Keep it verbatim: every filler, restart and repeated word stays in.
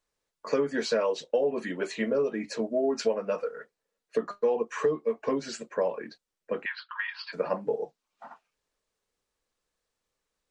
Clothe yourselves, all of you, with humility towards one another, for God appro- opposes the proud, but gives grace to the humble.